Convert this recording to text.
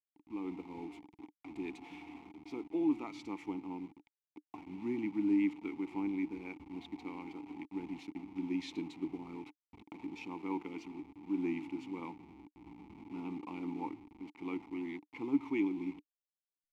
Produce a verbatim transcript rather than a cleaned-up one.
lo and behold, I did. So all of that stuff went on. I'm really relieved that we're finally there, and this guitar is actually ready to be released into the wild. I think the Charvel guys are relieved as well. Um, I am what is colloquially, colloquially